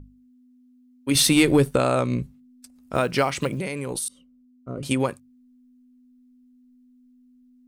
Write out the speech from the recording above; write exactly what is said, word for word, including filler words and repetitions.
We see it with um, uh, Josh McDaniels. Uh, he went